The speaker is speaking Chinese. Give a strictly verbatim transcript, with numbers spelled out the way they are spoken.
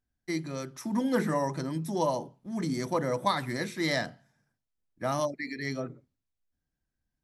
这个初中的时候可能做物理或者化学实验，然后这个这个